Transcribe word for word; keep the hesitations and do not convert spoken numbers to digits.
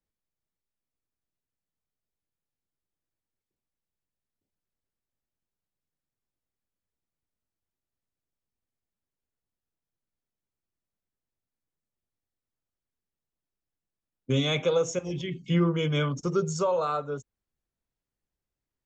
Bem aquela cena de filme mesmo, tudo desolado, assim.